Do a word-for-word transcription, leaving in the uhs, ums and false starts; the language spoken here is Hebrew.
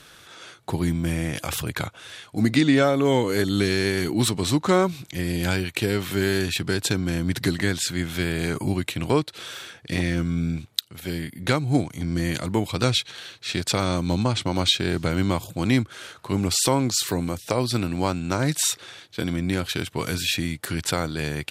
קוראים אפריקה. ומגיל יאלו אל אוזו בזוקה, ההרכב שבעצם מתגלגל סביב אורי קינרוט, וגם הוא עם אלבום חדש שיצא ממש ממש בימים האחרונים, קוראים לו Songs from a Thousand and One Nights, שאני מניח שיש פה איזושהי קריצה